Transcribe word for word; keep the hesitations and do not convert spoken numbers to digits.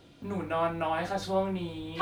หนูนอนน้อยค่ะช่วงนี้